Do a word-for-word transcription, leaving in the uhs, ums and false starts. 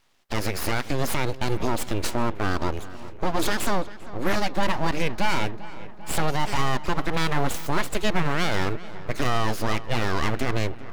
is exactly the same impulse control problem. He was also really good at what he did, so that uh, Cobra Commander was forced to keep him around, because, like, you know, every time he